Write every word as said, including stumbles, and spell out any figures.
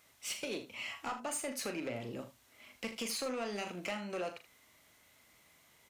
Sì, abbassa il suo livello, perché solo allargando la tua